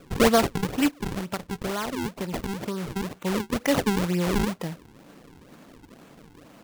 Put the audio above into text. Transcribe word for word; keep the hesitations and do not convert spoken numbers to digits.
Té dos conflictes en particular i que en funció de les seves polítiques se n'orienta.